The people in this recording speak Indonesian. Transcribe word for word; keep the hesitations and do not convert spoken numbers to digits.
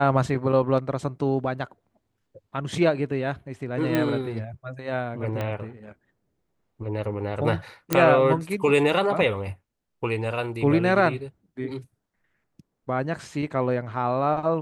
masih belum belum tersentuh banyak manusia gitu ya istilahnya ya berarti ya. Mm-mm. Masih ya ngerti-ngerti Benar, ya. benar-benar. Nah, Mung- ya kalau mungkin kulineran apa ah, ya Bang ya? Kulineran di Bali kulineran gitu-gitu. di Mm-mm. banyak sih kalau yang halal